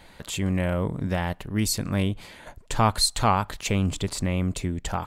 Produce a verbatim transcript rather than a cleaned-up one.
let you know that recently TalkStalk changed its name to Talk